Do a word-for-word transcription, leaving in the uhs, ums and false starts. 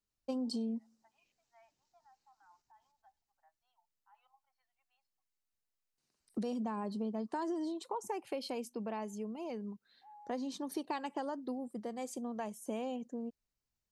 Entendi. Verdade, verdade. Então, às vezes, a gente consegue fechar isso do Brasil mesmo, pra gente não ficar naquela dúvida, né, se não dar certo.